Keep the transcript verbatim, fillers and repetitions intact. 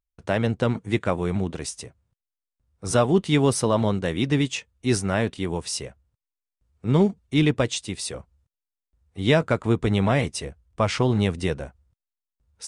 департаментом вековой мудрости. Зовут его Соломон Давидович, и знают его все. Ну, или почти все. Я, как вы понимаете, пошел не в деда.